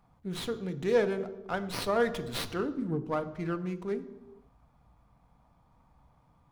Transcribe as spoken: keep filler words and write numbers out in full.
"You certainly did, and I'm sorry to disturb you," replied Peter meekly.